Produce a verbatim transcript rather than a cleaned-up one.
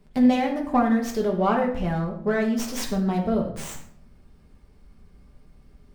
And there in the corner stood a water pail where I used to swim my boats.